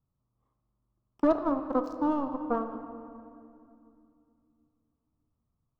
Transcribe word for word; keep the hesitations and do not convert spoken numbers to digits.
Первый в России Япония.